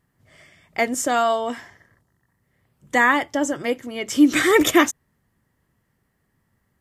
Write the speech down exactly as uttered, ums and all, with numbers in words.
And so that doesn't make me a teen podcast.